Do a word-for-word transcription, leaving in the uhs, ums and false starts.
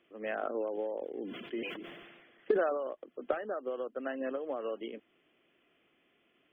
ခင်ဗျာဟိုဘောဒီဖြစ်တာတော့တိုင်းတာတော့တနိုင်ငံလုံးမှာတော့ဒီ